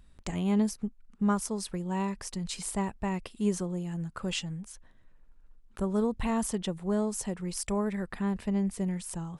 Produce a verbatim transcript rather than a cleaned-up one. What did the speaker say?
Diana's muscles relaxed, and she sat back easily on the cushions. The little passage of Will's had restored her confidence in herself.